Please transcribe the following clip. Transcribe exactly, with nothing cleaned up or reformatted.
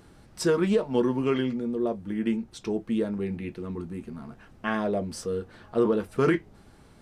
ചെറിയ മുറിവുകളിൽ നിന്നുള്ള bleeding stop ചെയ്യാൻ വേണ്ടിയിട്ട് നമ്മൾ ഉപയോഗിക്കുന്നതാണ്. ആലംസ്, അതുപോലെ ഫെറിക്